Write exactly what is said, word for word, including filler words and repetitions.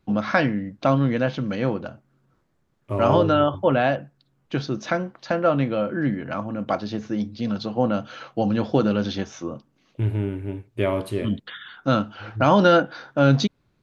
我们汉语当中原来是没有的。然后哦，呢，后来就是参参照那个日语，然后呢把这些词引进了之后呢，我们就获得了这些词。嗯哼嗯哼，了嗯解。嗯，然后呢，嗯、